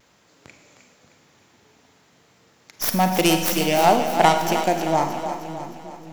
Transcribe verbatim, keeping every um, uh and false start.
смотреть сериал практика два